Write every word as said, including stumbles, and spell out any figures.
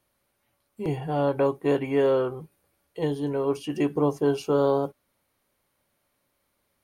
He had a career as a university professor.